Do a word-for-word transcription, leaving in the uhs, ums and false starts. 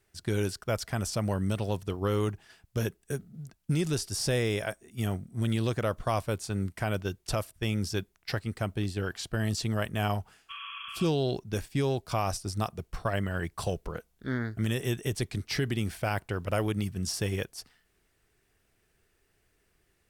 as good. It's, that's kind of somewhere middle of the road. But uh, needless to say, you know, when you look at our profits and kind of the tough things that trucking companies are experiencing right now, fuel, the fuel cost is not the primary culprit. Mm. I mean, it, it's a contributing factor, but I wouldn't even say it's